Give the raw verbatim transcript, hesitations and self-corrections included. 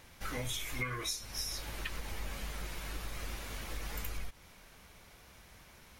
cause fluorescence.